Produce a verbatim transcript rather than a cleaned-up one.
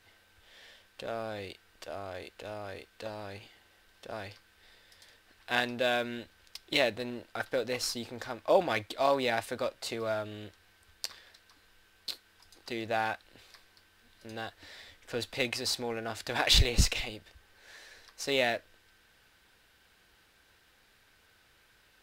die, die, die, die, die. And um, yeah, then I've built this so you can come. Oh my, oh yeah, I forgot to um, do that and that because pigs are small enough to actually escape. So yeah.